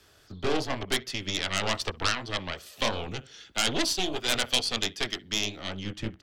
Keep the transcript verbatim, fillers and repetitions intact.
The Bills on the big T V, and I watch the Browns on my phone. Now, I will say with N F L Sunday Ticket being on YouTube